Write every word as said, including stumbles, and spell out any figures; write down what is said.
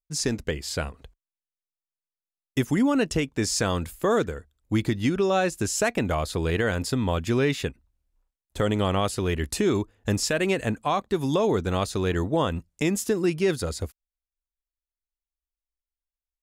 synth-based sound. If we want to take this sound further, we could utilize the second oscillator and some modulation. Turning on oscillator two and setting it an octave lower than oscillator one instantly gives us a